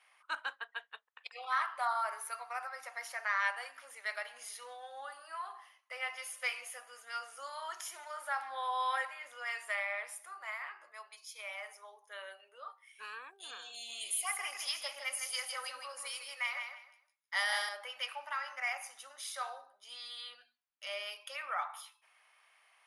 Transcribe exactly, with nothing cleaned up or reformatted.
Eu adoro, sou completamente apaixonada. Inclusive, agora em junho tem a dispensa dos meus últimos amores do exército, né? Do meu B T S voltando. Hum, e você acredita que nesses dias eu, inclusive, né? Uh, tentei comprar o ingresso de um show de é, K-Rock.